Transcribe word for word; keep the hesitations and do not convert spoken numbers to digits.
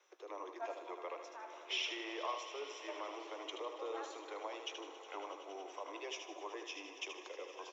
Termenul ghidat de operație. Și astăzi, mai mult ca niciodată, suntem aici împreună cu familia și cu colegii celui care a fost